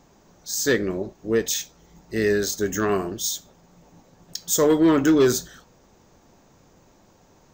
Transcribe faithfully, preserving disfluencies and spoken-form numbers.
signal, which is the drums. So what we want to do is